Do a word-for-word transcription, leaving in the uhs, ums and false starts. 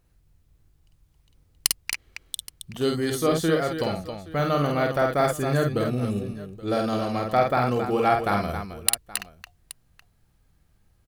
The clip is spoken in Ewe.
Dzogoe sɔsɔe etɔ̃ ƒe nɔnɔmetata si nye gbemumu le nɔnɔmetata nogo la tame.